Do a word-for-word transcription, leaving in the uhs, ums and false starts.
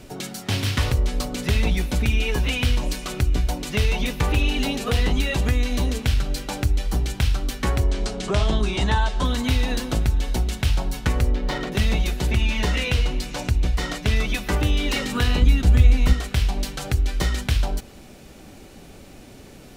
Do you feel this? Do you feel it when you breathe? Growing up on you. Do you feel this? Do you feel it when you breathe?